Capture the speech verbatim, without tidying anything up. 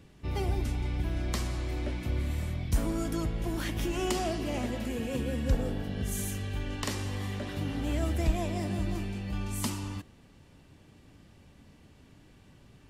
Tudo porque Ele é Deus, meu Deus.